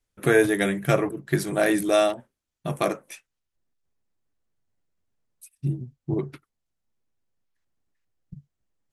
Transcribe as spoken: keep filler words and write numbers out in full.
Puedes llegar en carro porque es una isla aparte. Sí.